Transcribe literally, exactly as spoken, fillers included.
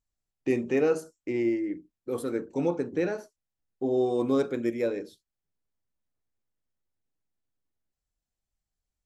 ¿Te enteras, eh, o sea, de cómo te enteras o no dependería de eso?